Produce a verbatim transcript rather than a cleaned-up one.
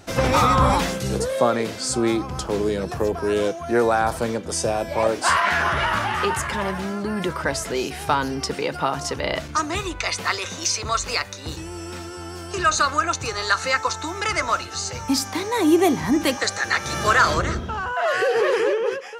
It's funny, sweet, totally inappropriate. You're laughing at the sad parts. It's kind of ludicrously fun to be a part of it. América está lejísimos de aquí. Y los abuelos tienen la fea costumbre de morirse. Están ahí delante. Están aquí por ahora.